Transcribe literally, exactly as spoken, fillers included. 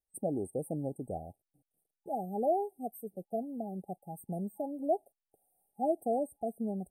Ist mal los, wer ist denn heute da? Ja, hallo, herzlich willkommen beim Podcast Mensch von Glück. Heute sprechen wir mit